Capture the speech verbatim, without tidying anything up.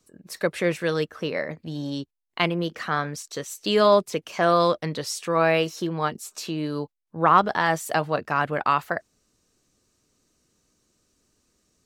Scripture is really clear. The enemy comes to steal, to kill, and destroy. He wants to rob us of what God would offer